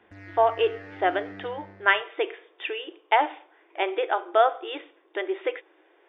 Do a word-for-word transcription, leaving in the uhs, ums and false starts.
four eight seven two nine six three F and date of birth is twenty-six